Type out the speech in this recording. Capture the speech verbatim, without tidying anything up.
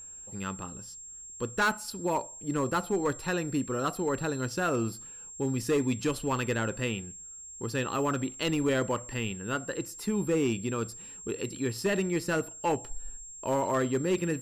Buckingham Palace. But that's what, you know, that's what we're telling people, or that's what we're telling ourselves when we say we just want to get out of pain. We're saying, I want to be anywhere but pain. And that it's too vague, you know, it's, it's you're setting yourself up, or, or you're making it